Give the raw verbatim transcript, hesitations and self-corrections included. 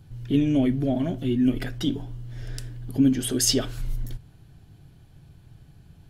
il noi buono e il noi cattivo, come giusto che sia.